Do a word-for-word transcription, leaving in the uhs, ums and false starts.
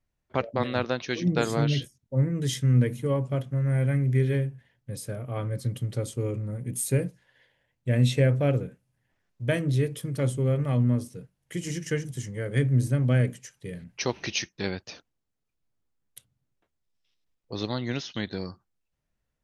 Yani Apartmanlardan onun çocuklar var. dışındaki, onun dışındaki o apartmana herhangi biri mesela Ahmet'in tüm tasolarını ütse yani şey yapardı. Bence tüm tasolarını almazdı. Küçücük çocuktu çünkü abi. Hepimizden baya küçüktü yani. Çok küçüktü, evet. O zaman Yunus muydu o?